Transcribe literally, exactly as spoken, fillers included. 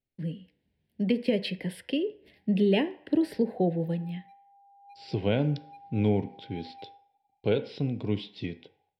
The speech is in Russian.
Дитячі казки для прослуховування. Свен Нурквіст. Петсон грустит.